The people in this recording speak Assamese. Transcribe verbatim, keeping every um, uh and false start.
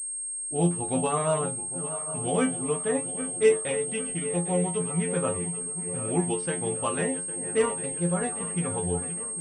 অ' ভগৱান, মই ভুলতে এই এণ্টিক শিল্পকৰ্মটো ভাঙি পেলালোঁ। মোৰ বছে গম পালে তেওঁ একেবাৰে সুখী নহ'ব।